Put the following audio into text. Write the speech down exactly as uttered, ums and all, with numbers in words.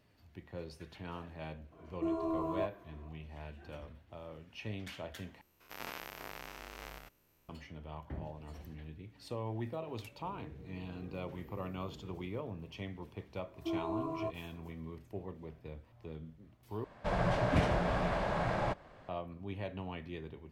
because the town had voted to go wet, and we had uh, uh, changed, I think, consumption of alcohol in our community. So we thought it was time, and uh, we put our nose to the wheel, and the chamber picked up the challenge, and we moved forward with the, the brew. Um, we had no idea that it would